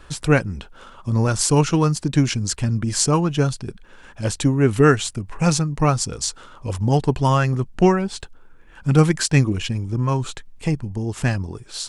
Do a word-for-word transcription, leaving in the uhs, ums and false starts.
is threatened unless social institutions can be so adjusted as to reverse the present process of multiplying the poorest and of extinguishing the most capable families.